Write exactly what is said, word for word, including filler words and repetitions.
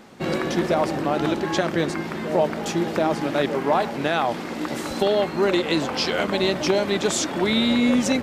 two thousand nine, the Olympic champions from two thousand eight. But right now, the form really is Germany, and Germany just squeezing